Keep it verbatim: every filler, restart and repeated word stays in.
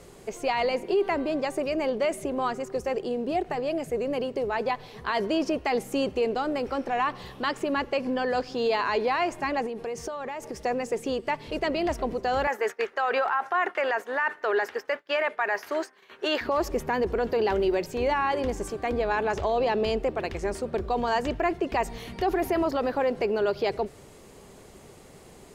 Especiales y también ya se viene el décimo, así es que usted invierta bien ese dinerito y vaya a Digital City, en donde encontrará máxima tecnología. Allá están las impresoras que usted necesita y también las computadoras de escritorio, aparte las laptops, las que usted quiere para sus hijos que están de pronto en la universidad y necesitan llevarlas obviamente para que sean súper cómodas y prácticas. Te ofrecemos lo mejor en tecnología.